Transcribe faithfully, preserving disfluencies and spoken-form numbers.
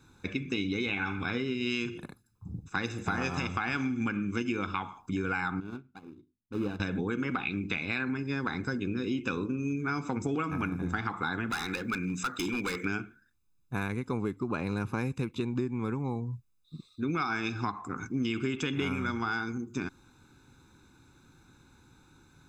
Kiếm tiền dễ dàng không phải phải phải à. phải, phải mình phải vừa học vừa làm nữa. Bây giờ thời buổi mấy bạn trẻ, mấy cái bạn có những cái ý tưởng nó phong phú lắm, à. mình phải học lại mấy bạn để mình phát triển công việc nữa. À, cái công việc của bạn là phải theo trending mà đúng không? Đúng rồi, hoặc nhiều khi trending à. là mà